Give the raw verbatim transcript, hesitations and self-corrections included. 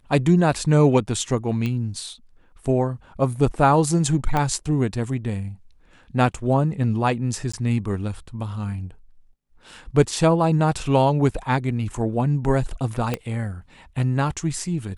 I do not know what the struggle means, for, of the thousands who pass through it every day, not one enlightens his neighbor left behind. But shall I not long with agony for one breath of thy air, and not receive it?